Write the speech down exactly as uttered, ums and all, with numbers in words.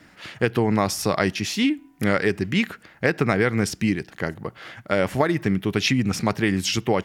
Это у нас ай эйч си, это Big, это, наверное, Spirit, как бы. Фаворитами тут, очевидно, смотрелись джи два